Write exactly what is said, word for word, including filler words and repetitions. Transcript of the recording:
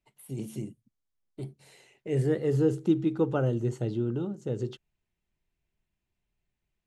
Sí, sí. Eso, eso es típico para el desayuno. Se hace